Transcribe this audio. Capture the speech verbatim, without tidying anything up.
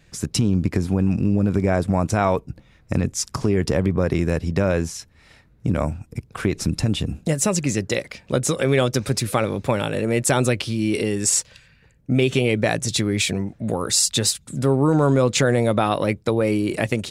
It's the team, because when one of the guys wants out and it's clear to everybody that he does, you know, it creates some tension. Yeah, it sounds like he's a dick. Let's, we don't have to put too fine of a point on it. I mean, it sounds like he is making a bad situation worse. Just the rumor mill churning about like the way I think